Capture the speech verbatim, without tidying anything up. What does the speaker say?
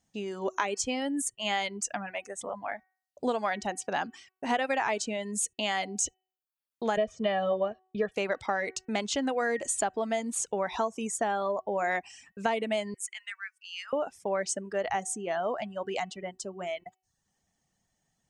to iTunes, and I'm going to make this a little more, a little more intense for them. Head over to iTunes and let us know your favorite part. Mention the word supplements or healthy cell or vitamins in the review for some good S E O, and you'll be entered in to win